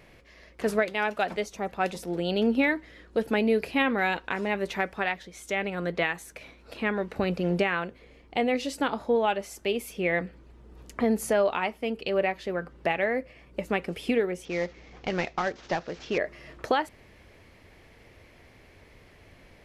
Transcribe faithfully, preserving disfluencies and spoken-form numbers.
because right now I've got this tripod just leaning here. With my new camera, I'm gonna have the tripod actually standing on the desk, camera pointing down, and there's just not a whole lot of space here. And so I think it would actually work better if my computer was here and my art stuff was here. Plus,